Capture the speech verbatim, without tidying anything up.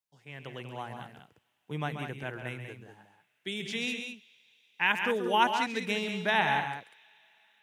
handling lineup. We might need a better name than that. B G, after watching the game back,